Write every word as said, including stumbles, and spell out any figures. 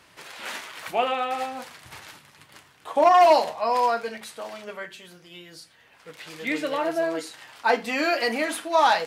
Voila! Coral! Oh, I've been extolling the virtues of these repeatedly. Use a lot of those? I do, and here's why.